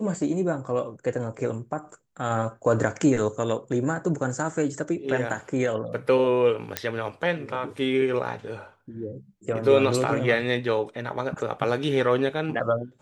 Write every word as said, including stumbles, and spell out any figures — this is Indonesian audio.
masih ini Bang, kalau kita nge-kill empat uh, quadra-kill, kalau lima tuh bukan savage tapi Iya, pentakill. betul. Masih yang pentakill, aduh. Iya, Itu nostalgianya jauh enak banget tuh. Apalagi hero-nya kan Enak banget.